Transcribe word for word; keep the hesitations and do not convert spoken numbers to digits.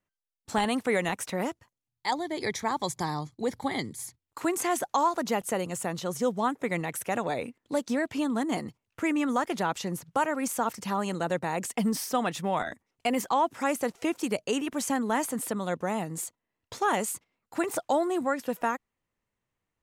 Planning for your next trip? Elevate your travel style with Quince. Quince has all the jet-setting essentials you'll want for your next getaway, like European linen, premium luggage options, buttery soft Italian leather bags, and so much more. And is all priced at fifty to eighty percent less than similar brands. Plus, Quince only works with factories.